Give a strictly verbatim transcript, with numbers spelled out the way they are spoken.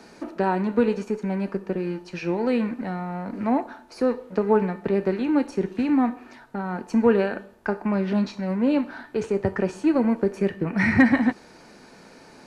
Да, они были действительно некоторые тяжелые, но все довольно преодолимо, терпимо. Тем более, как мы, женщины, умеем, если это красиво, мы потерпим.